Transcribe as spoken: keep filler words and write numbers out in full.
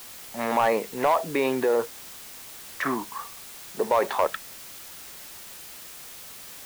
my not being the true, the boy thought.